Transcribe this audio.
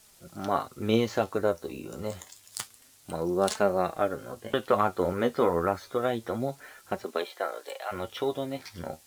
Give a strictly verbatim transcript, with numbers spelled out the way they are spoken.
まあ、名作だというね、まあ、噂があるので。それと、あと、メトロラストライトも発売したので、あの、ちょうどね、の